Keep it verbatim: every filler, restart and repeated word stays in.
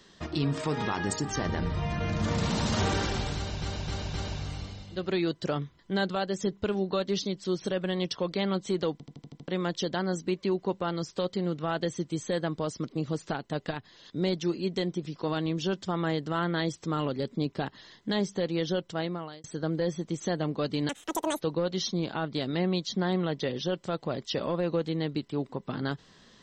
Info dvadeset sedam. Dobro jutro. Na dvadeset prvu godišnjicu srebreničkog genocida u Prima će danas biti ukopano sto dvadeset sedam posmrtnih ostataka. Među identifikovanim žrtvama je dvanaest maloljetnika. Najstarija žrtva imala je sedamdeset sedam godina. Stogodišnji Avdija Memić najmlađa je žrtva koja će ove godine biti ukopana.